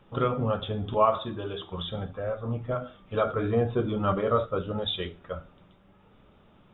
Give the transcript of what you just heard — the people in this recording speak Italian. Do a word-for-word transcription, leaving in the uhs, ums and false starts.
un accentuarsi dell'escursione termica e la presenza di una vera stagione secca.